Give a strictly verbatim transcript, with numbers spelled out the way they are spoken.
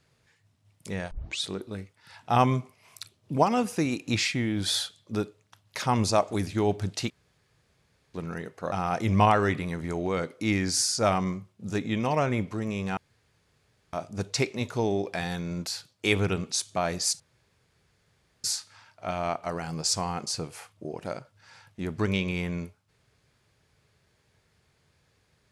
Yeah, absolutely. Um, one of the issues that comes up with your particular approach, uh, in my reading of your work, is um, that you're not only bringing up uh, the technical and evidence-based uh, around the science of water, you're bringing in